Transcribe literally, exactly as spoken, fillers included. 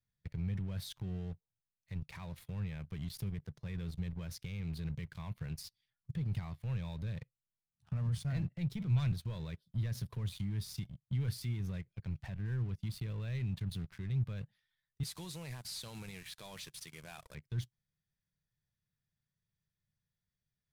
like a Midwest school in California, but you still get to play those Midwest games in a big conference. I'm picking California all day. one hundred percent. And, and keep in mind as well, like, yes, of course, U S C U S C is like a competitor with U C L A in terms of recruiting, but these schools only have so many scholarships to give out. Like, there's